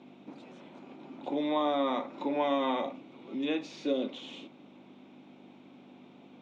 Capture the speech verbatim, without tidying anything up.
com a, com a Linha de Santos.